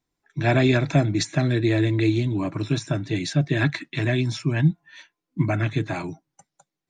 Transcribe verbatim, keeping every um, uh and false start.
Garai hartan biztanleriaren gehiengoa protestantea izateak eragin zuen banaketa hau.